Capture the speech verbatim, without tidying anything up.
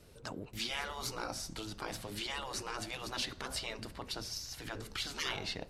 To wielu z nas, drodzy Państwo, wielu z nas, wielu z naszych pacjentów podczas wywiadów przyznaje się,